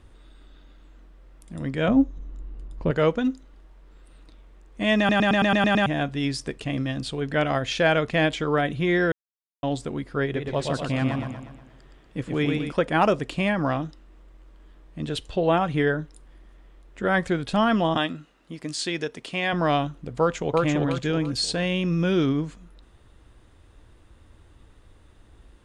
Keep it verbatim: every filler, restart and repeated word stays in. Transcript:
There we go. Click open. And now, now, now, now, now, now we have these that came in. So we've got our shadow catcher right here that we created plus our camera. If we click out of the camera and just pull out here, drag through the timeline, you can see that the camera, the virtual, virtual camera, is doing virtual. the same move